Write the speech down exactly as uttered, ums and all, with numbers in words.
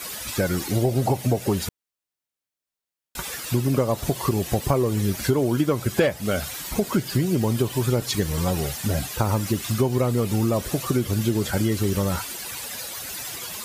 피자를 우걱우걱 먹고 있어. 누군가가 포크로 버팔로윙을 들어 올리던 그때 네. 포크 주인이 먼저 소스라치게 놀라고 네. 다 함께 기겁을 하며 놀라 포크를 던지고 자리에서 일어나